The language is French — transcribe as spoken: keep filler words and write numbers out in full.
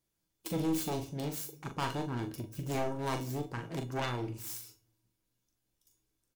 Kevin Smith apparaît dans le clip vidéo réalisé par Edward Ellis.